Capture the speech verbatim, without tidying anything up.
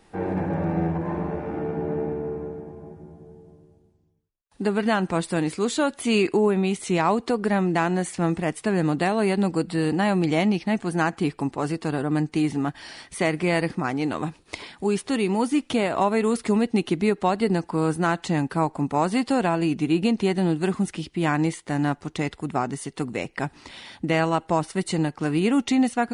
Dobar dan, poštovani slušalci. U emisiji Autogram danas vam predstavljamo delo jednog od najomiljenijih, najpoznatijih kompozitora romantizma, Sergeja Rahmanjinova. U istoriji muzike ovaj ruski umetnik je bio podjednako značajan kao kompozitor, ali i dirigent, jedan od vrhunskih pijanista na početku dvadesetog veka. Dela posvećena klaviru čine svakako